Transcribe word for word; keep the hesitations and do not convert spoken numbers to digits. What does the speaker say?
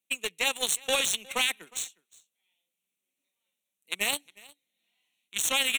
the devil's poison crackers. Amen? He's trying to